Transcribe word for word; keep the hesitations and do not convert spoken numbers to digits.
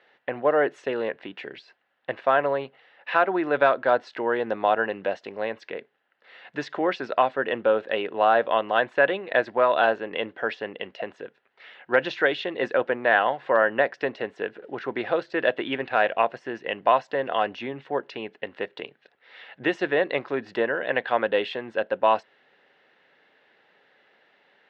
and what are its salient features? And finally, how do we live out God's story in the modern investing landscape? This course is offered in both a live online setting as well as an in-person intensive. Registration is open now for our next intensive, which will be hosted at the Eventide offices in Boston on June fourteenth and fifteenth. This event includes dinner and accommodations at the Boston